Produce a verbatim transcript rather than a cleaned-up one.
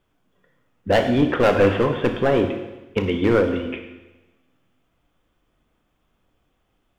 That year club has also played in the EuroLeague.